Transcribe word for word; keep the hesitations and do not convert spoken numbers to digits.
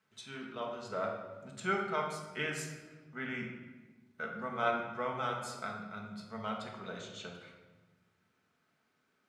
The two lovers there. The Two of Cups is really a roman romance and, and romantic relationship.